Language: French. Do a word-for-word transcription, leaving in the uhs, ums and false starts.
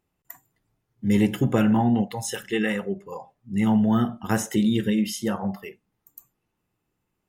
Mais les troupes allemandes ont encerclé l'aéroport, néanmoins Rastelli réussit à rentrer.